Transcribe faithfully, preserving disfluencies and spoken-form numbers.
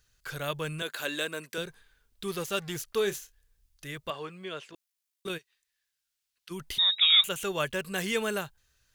खराब अन्न खाल्ल्यानंतर तू जसा दिसतोयस ते पाहून मी अस्वस्थ झालोय. तू ठीक आहेस असं वाटत नाहीये मला.